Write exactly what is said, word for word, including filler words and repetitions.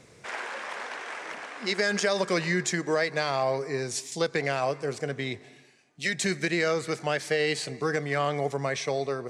Evangelical YouTube right now is flipping out. There's going to be YouTube videos with my face and Brigham Young over my shoulder.